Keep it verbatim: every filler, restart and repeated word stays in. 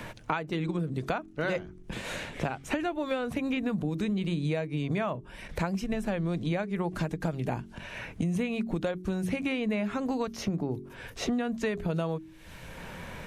아, 이제 읽으면 됩니까? 네. 네. 자, 살다 보면 생기는 모든 일이 이야기이며 당신의 삶은 이야기로 가득합니다. 인생이 고달픈 세계인의 한국어 친구, 십 년째 변함없